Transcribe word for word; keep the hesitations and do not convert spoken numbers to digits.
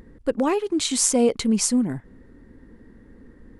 But why didn't you say it to me sooner?